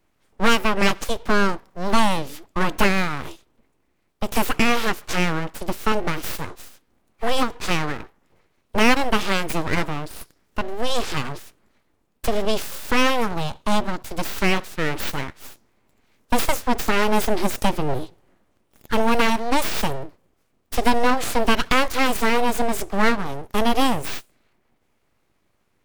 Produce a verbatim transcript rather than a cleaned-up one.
whether my people live or die, because I have power to defend myself. Real power, not in the hands of others, but we have to be finally able to decide for ourselves. This is what Zionism has given me. And when I listen to the notion that anti-Zionism is growing, and it is,